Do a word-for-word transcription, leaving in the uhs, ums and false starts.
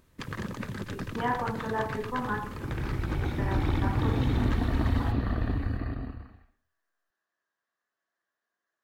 Bizia kontsolatzeko makinak.